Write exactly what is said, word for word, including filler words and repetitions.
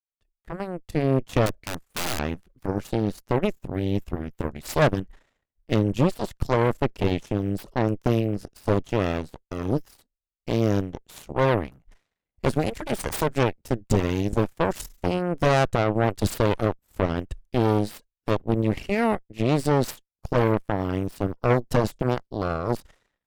Coming to chapter five, verses thirty-three through thirty-seven, and Jesus' clarifications on things such as oaths and swearing. As we introduce the subject today, the first thing that I want to say up front is that when you hear Jesus clarifying some Old Testament laws,